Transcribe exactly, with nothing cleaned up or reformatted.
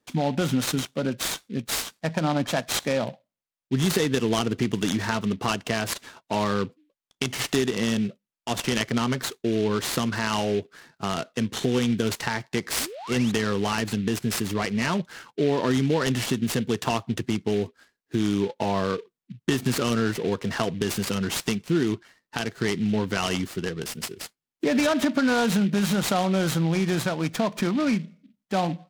small businesses, but it's it's economics at scale. Would you say that a lot of the people that you have on the podcast are interested in Austrian economics or somehow uh, employing those tactics in their lives and businesses right now? Or are you more interested in simply talking to people who are business owners or can help business owners think through how to create more value for their businesses? Yeah, the entrepreneurs and business owners and leaders that we talk to really don't